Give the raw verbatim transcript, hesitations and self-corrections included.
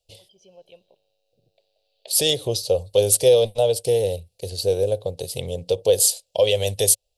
muchísimo tiempo. Sí, justo. Pues es que una vez que, que sucede el acontecimiento, pues obviamente